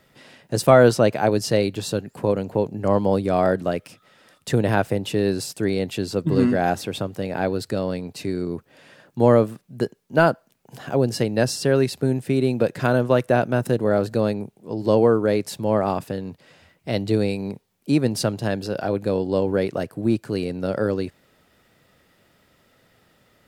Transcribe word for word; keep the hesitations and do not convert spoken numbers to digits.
As far as like, I would say just a quote unquote normal yard, like two and a half inches, three inches of bluegrass mm-hmm. or something, I was going to more of the, not, I wouldn't say necessarily spoon feeding, but kind of like that method where I was going lower rates more often and doing, even sometimes I would go low rate like weekly in the early